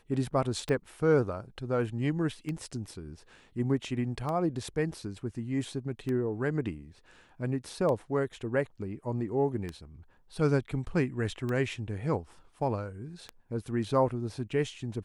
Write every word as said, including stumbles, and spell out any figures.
it is but a step further to those numerous instances in which it entirely dispenses with the use of material remedies, and itself works directly on the organism, so that complete restoration to health follows as the result of the suggestions of